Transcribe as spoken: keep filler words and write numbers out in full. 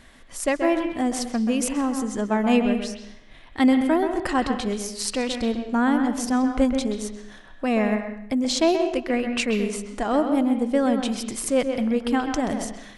separated us from these houses of our neighbors, and in front of the cottages stretched a line of stone benches, where, in the shade of the great trees, the old men of the village used to sit and recount to us